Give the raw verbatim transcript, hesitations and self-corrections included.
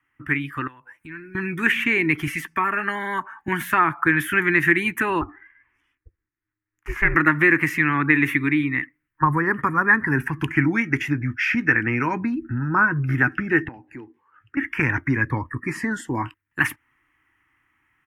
pericolo. In, in due scene che si sparano un sacco e nessuno viene ferito, sembra davvero che siano delle figurine. Ma vogliamo parlare anche del fatto che lui decide di uccidere Nairobi, ma di rapire Tokyo. Perché rapire Tokyo? Che senso ha? La